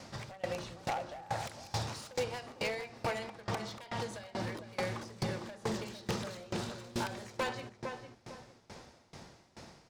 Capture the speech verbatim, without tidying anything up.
renovation project. So we have Eric Cornyn from Fishcat Designers here to do a presentation tonight on this project. project, project.